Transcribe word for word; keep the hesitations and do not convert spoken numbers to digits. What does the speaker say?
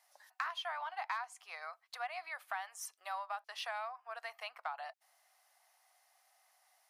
Asher, I wanted to ask you, do any of your friends know about the show? What do they think about it?